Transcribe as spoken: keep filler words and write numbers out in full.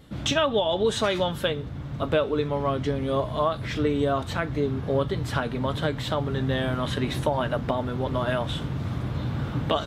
Do you know what? I will say one thing about Willie Monroe Junior I actually uh, tagged him, or I didn't tag him, I tagged someone in there and I said he's fine, a bum and whatnot else. But